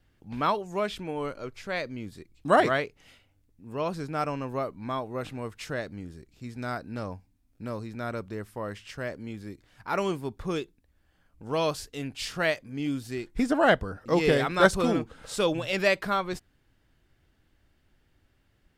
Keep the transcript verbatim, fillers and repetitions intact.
Mount Rushmore of trap music. Right. Right. Ross is not on the Ru- Mount Rushmore of trap music. He's not. No, no, he's not up there as far as trap music. I don't even put Ross in trap music. He's a rapper. Okay, yeah, I'm not that's putting cool. Him. So in that conversation,